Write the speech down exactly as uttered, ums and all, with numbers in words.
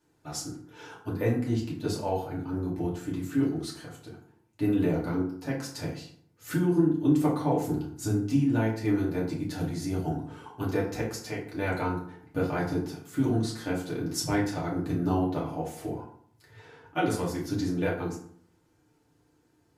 lassen. Und endlich gibt es auch ein Angebot für die Führungskräfte, den Lehrgang TexTech. Führen und Verkaufen sind die Leitthemen der Digitalisierung und der TexTech-Lehrgang bereitet Führungskräfte in zwei Tagen genau darauf vor. Alles, was Sie zu diesem Lehrgang